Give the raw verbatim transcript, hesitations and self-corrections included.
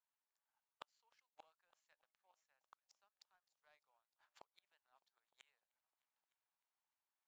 A social worker said the process could sometimes drag on for even up to a year.